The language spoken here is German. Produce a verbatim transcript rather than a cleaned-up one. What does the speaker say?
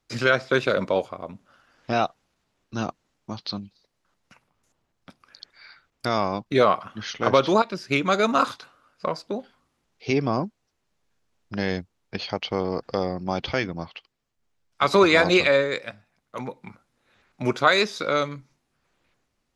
die vielleicht Löcher im Bauch haben. Ja, ja, macht Sinn. Ja, Ja, nicht aber schlecht. du hattest HEMA gemacht, sagst du? HEMA? Nee, ich hatte äh, Muay Thai gemacht. Ach so, ja, nee, Karate. äh, Mu- Muay Thai ist, ähm,